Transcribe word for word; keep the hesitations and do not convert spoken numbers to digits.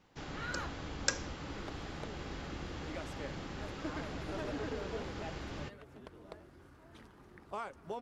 got scared. All right, one